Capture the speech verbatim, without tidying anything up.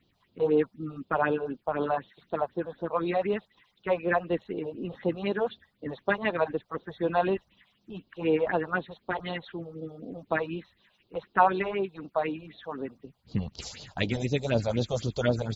eh, para, el, para las instalaciones ferroviarias, que hay grandes eh, ingenieros en España, grandes profesionales, y que además España es un, un país estable y un país solvente. Sí. Hay quien dice que las grandes constructoras de nuestro